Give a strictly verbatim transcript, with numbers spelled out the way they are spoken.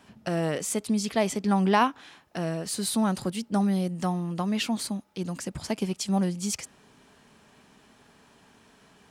euh, cette musique-là et cette langue-là euh, se sont introduites dans mes, dans, dans mes chansons. Et donc c'est pour ça qu'effectivement le disque...